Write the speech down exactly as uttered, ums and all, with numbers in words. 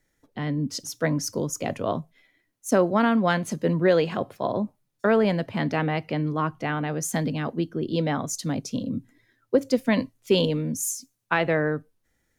and spring school schedule. So one-on-ones have been really helpful. Early in the pandemic and lockdown, I was sending out weekly emails to my team with different themes, either